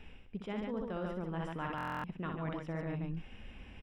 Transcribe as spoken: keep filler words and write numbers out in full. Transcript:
Be gentle with those who are less lucky, if not more deserving.